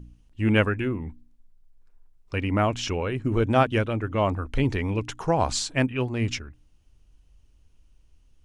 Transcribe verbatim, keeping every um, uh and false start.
You never do." Lady Mountjoy, who had not yet undergone her painting, looked cross and ill-natured.